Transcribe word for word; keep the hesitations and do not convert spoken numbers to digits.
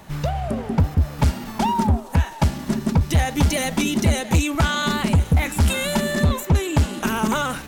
Debbie, Debbie, Debbie, right? Excuse me. Uh huh.